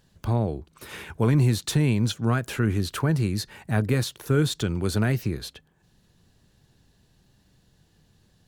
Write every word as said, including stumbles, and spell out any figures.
Poll. Well, in his teens, right through his twenties, our guest Thurston was an atheist.